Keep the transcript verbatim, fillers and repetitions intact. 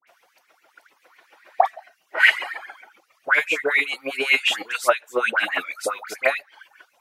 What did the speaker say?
Pressure gradient mediation, just like fluid dynamics, folks, okay?